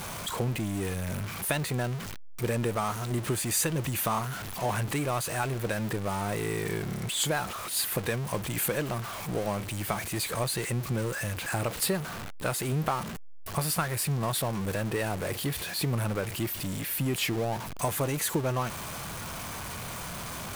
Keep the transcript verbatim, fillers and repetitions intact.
kone, de øh, fandt hinanden, hvordan det var lige pludselig selv at blive far, og han deler også ærligt, hvordan det var øh, svært for dem at blive forældre, hvor de faktisk også endte med at adoptere deres ene barn. Og så snakker Simon også om, hvordan det er at være gift. Simon han har været gift i fireogtyve år, og for det ikke skulle være løgn,